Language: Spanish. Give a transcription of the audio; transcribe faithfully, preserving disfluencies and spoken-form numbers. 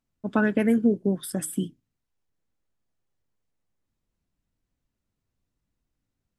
o para que queden jugosas, sí.